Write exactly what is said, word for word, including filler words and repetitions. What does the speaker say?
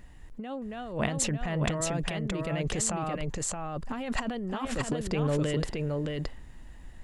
No, no, answered no, Pandora, answered again, Pandora, beginning, again to sob. beginning to sob. I have had enough have of had lifting, enough the lid. of lifting the lid.